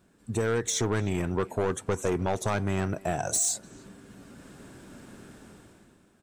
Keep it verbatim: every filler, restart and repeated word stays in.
Derek Sherinian records with a multi-man S.